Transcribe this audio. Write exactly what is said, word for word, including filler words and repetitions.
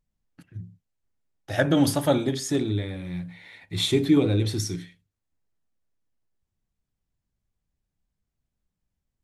تحب مصطفى اللبس ال- الشتوي ولا اللبس الصيفي؟